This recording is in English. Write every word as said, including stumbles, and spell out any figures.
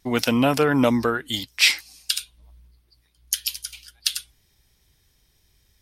with another number each.